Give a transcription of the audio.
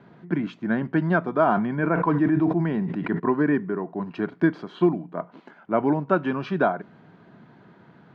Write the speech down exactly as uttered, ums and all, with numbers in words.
Pristina è impegnata da anni nel raccogliere documenti che proverebbero con certezza assoluta la volontà genocidaria